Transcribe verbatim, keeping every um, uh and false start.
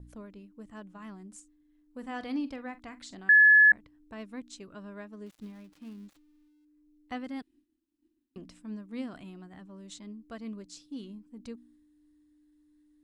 authority without violence, without any direct action on our part, by virtue of a revolutionary change, evidently distinct from the real aim of the evolution, but in which he, the Duke,